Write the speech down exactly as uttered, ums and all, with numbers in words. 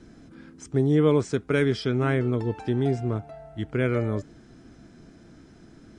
Smenjivalo se previše naivnog optimizma i preranog